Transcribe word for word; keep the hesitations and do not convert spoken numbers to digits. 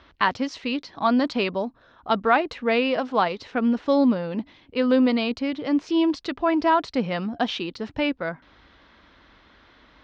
At his feet, on the table, a bright ray of light from the full moon illuminated and seemed to point out to him a sheet of paper.